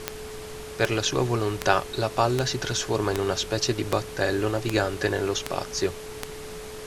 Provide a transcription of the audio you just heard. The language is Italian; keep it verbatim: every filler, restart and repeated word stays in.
Per la sua volontà, la palla si trasforma in una specie di battello navigante nello spazio.